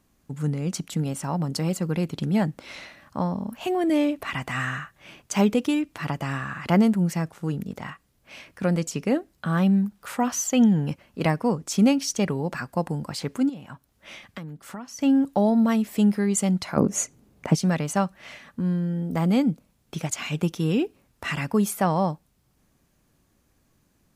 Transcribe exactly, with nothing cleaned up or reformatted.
부분을 집중해서 먼저 해석을 해드리면 어, 행운을 바라다, 잘 되길 바라다 라는 동사 구입니다. 그런데 지금 I'm crossing 이라고 진행 시제로 바꿔본 것일 뿐이에요. I'm crossing all my fingers and toes. 다시 말해서 음, 나는 네가 잘 되길 바라고 있어.